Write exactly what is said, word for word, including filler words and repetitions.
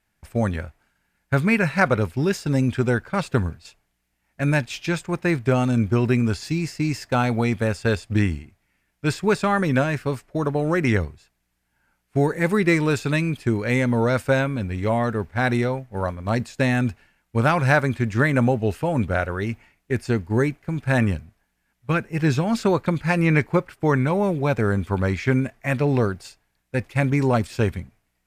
California have made a habit of listening to their customers, and that's just what they've done in building the C C Skywave S S B, the Swiss Army knife of portable radios. For everyday listening to A M or F M in the yard or patio or on the nightstand without having to drain a mobile phone battery, it's a great companion. But it is also a companion equipped for NOAA weather information and alerts that can be life-saving.